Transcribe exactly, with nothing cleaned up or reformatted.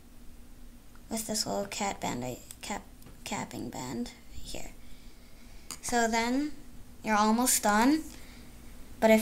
with this little cat band, I cap capping band here. So then you're almost done.